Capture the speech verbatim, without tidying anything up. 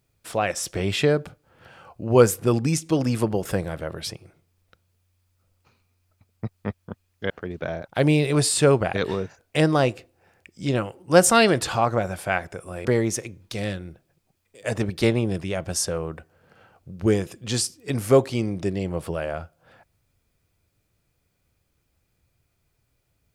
fly a spaceship was the least believable thing I've ever seen. Yeah, pretty bad. I mean, it was so bad. It was. And like, you know, let's not even talk about the fact that like Barry's again at the beginning of the episode with just invoking the name of Leia.